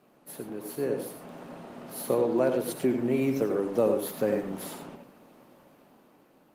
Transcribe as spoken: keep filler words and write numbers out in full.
and assist. So let us do neither of those things.